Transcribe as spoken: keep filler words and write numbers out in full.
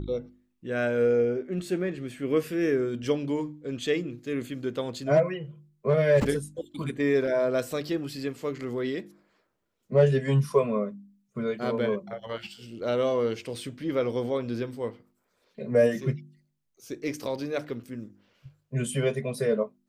Ouais. Il y a euh, une semaine, je me suis refait euh, Django Unchained, tu sais, le film de Tarantino. Ah oui, ouais, ouais, Je ça l'ai- c'est cool. C'était la, la cinquième ou sixième fois que je le voyais. Moi, je l'ai vu une fois, moi, ouais. Faudrait que je Ah le ben, revoie. alors, je, alors, euh, je t'en supplie, va le revoir une deuxième fois. Bah C'est écoute, c'est extraordinaire comme film. je suivrai tes conseils alors.